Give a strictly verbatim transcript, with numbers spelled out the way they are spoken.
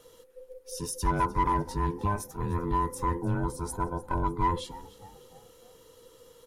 Система гарантий агентства является одним из основополагающих